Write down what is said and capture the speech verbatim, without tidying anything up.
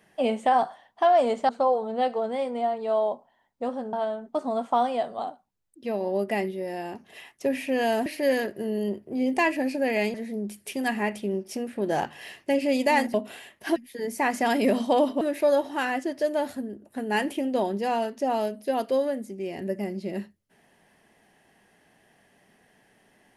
也像他们也像说我们在国内那样有有很多不同的方言嘛。有，我感觉就是是嗯，你大城市的人就是你听的还挺清楚的，但是一旦嗯，他们是下乡以后，他们说的话就真的很很难听懂，就要就要就要多问几遍的感觉。